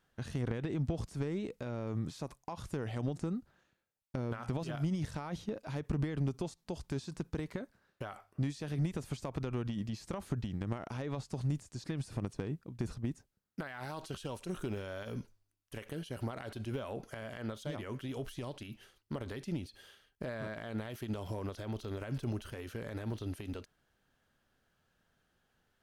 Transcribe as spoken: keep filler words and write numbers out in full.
ging redden in bocht twee. Um, zat achter Hamilton. Uh, nou, er was ja. een mini gaatje. Hij probeerde hem er toch, toch tussen te prikken. Ja. Nu zeg ik niet dat Verstappen daardoor die, die straf verdiende. Maar hij was toch niet de slimste van de twee op dit gebied? Nou ja, hij had zichzelf terug kunnen trekken, zeg maar, uit het duel. Uh, en dat zei ja. hij ook. Die optie had hij. Maar dat deed hij niet. Uh, ja. En hij vindt dan gewoon dat Hamilton ruimte moet geven. En Hamilton vindt dat